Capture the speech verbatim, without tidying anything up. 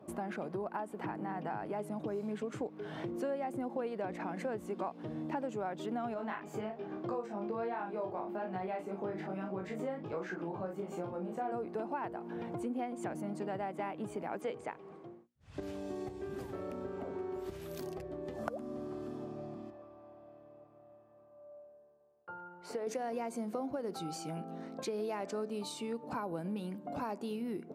斯坦首都阿斯塔纳的亚信会议秘书处，作为亚信会议的常设机构，它的主要职能有哪些？构成多样又广泛的亚信会议成员国之间又是如何进行文明交流与对话的？今天小新就带大家一起了解一下。随着亚信峰会的举行，这一亚洲地区跨文明、跨地域、